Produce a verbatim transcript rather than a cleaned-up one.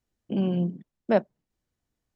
อืมแบบ